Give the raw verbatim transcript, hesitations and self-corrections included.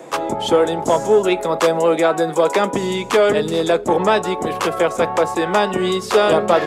Shorty me prend pour Rick quand elle me regarde, elle ne voit qu'un picole. Elle n'est là que pour ma dick, mais je préfère ça que passer ma nuit seule. Y'a pas de